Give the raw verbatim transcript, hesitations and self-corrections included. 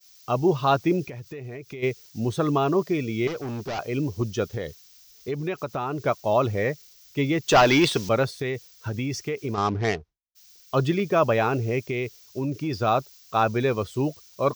अबू हातिम कहते हैं कि मुसलमानों के लिए उनका इल्म हुज्जत है। इब्न क़तान का कौल है कि ये चालीस बरस से हदीस के इमाम हैं। अजली का बयान है कि उनकी ज़ात काबिल वसूक़ और